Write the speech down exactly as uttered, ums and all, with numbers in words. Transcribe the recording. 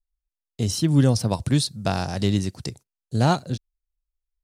Et si vous voulez en savoir plus, bah allez les écouter. Là,